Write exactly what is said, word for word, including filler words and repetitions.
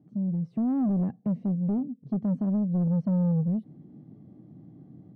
intimidation de la F S B, qui est un service de renseignement russe.